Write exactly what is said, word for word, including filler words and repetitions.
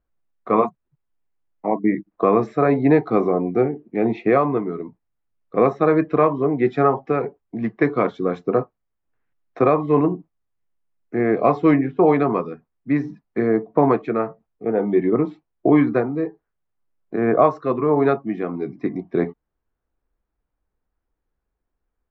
Galat Abi Galatasaray yine kazandı. Yani şeyi anlamıyorum. Galatasaray ve Trabzon geçen hafta ligde karşılaştılar. Trabzon'un e, as oyuncusu oynamadı. Biz e, kupa maçına önem veriyoruz. O yüzden de e, az kadroyu oynatmayacağım dedi teknik direktör.